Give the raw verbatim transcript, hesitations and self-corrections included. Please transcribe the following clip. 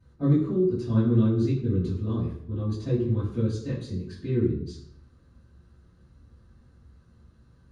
I recalled the time when I was ignorant of life, when I was taking my first steps in experience.